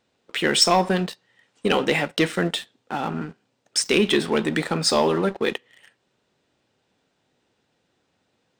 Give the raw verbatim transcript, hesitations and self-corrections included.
pure solvent. You know, they have different um, stages where they become solid or liquid.